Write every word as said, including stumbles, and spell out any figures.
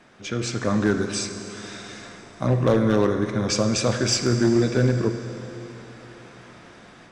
შევსე გამგებელს. ანუ კლავი მეორე იქნება სამი სახის ბიბლიოტენი